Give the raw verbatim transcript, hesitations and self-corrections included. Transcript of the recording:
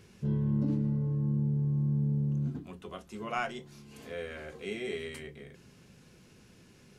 molto particolari, eh, e, e